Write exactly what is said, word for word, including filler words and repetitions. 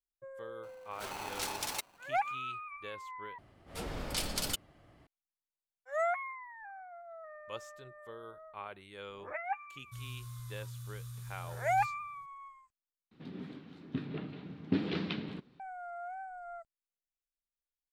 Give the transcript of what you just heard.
Fur Audio, Kiki Desperate, Bustin' Fur Audio, Kiki Desperate Howls.